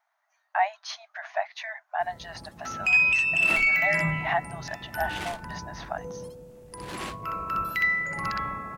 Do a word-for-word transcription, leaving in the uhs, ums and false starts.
Aichi Prefecture manages the facilities and regularly handles international business flights.